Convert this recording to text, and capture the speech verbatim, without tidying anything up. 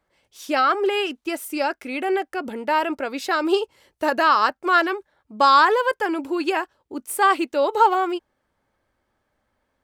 Hamleys इत्यस्य क्रीडनकभण्डारं प्रविशामि तदा आत्मानं बालवत् अनुभूय उत्साहितो भवामि।